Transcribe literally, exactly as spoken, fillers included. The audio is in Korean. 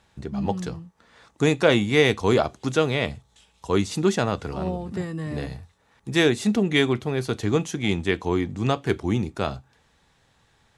이제 맞먹죠. 음. 그러니까 이게 거의 압구정에 거의 신도시 하나 들어가는 어, 겁니다. 네네. 네. 이제 신통기획을 통해서 재건축이 이제 거의 눈앞에 보이니까